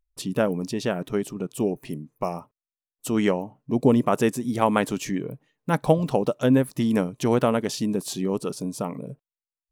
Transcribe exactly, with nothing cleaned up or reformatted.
期待我们接下来推出的作品吧。注意哦，如果你把这支一号卖出去了，那空投的 N F T 呢就会到那个新的持有者身上了。